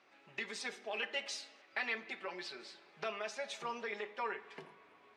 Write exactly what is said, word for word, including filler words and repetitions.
divisive politics and empty promises. The message from the electorate